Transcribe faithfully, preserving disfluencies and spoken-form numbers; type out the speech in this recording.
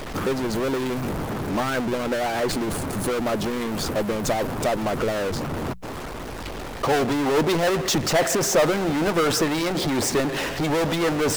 it was really mind-blowing that I actually fulfilled my dreams of being top, top of my class. Colby will be headed to Texas Southern University in Houston. He will be in the